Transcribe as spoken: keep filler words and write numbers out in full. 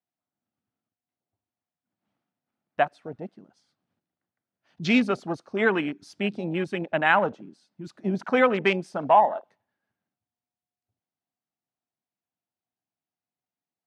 That's ridiculous. Jesus was clearly speaking using analogies. He was, he was clearly being symbolic.